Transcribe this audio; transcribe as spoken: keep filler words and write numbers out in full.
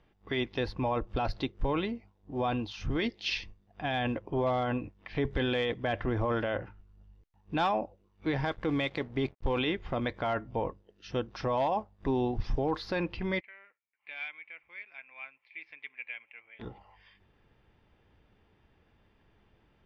with a small plastic pulley, one switch and one triple A battery holder. Now we have to make a big pulley from a cardboard. So draw two four centimeter diameter wheel and one three centimeter diameter wheel.